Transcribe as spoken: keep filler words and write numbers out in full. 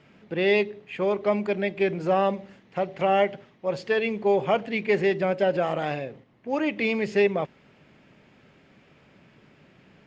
Break, शोर कम करने के निज़ाम, थ्रॉट और स्टीयरिंग को हर तरीके से जांचा जा रहा है। पूरी टीम इसे